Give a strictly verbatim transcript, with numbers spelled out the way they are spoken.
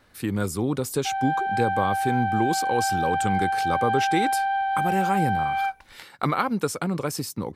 Vielmehr so, dass der Spuk der BaFin bloß aus lautem Geklapper besteht, aber der Reihe nach. Am Abend des einunddreißigsten Oktober